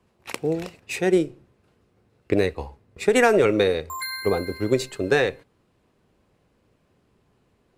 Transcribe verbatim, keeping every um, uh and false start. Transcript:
오, 쉐리 비네거. 쉐리라는 열매로 만든 붉은 식초인데